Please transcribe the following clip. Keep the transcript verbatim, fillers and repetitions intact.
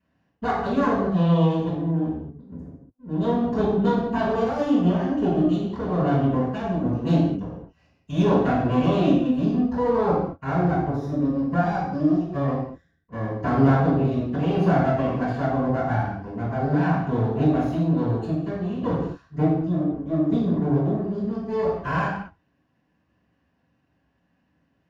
No, io ehm, non, co- non parlerei neanche di vincolo alla libertà di movimento. Io parlerei di vincolo alla possibilità di, eh, eh, da un lato dell'impresa, vabbè, lasciamolo da parte, ma dal lato della singolo cittadino, del- di un, di un vincolo, di un limite a